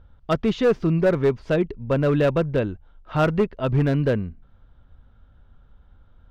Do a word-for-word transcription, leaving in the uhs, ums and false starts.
अतिशय सुंदर वेबसाईट बनवल्याबद्दल हार्दिक अभिनंदन.